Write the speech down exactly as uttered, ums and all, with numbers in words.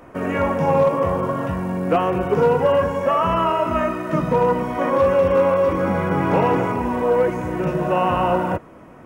Dentro vostame tu confronto, con questo love.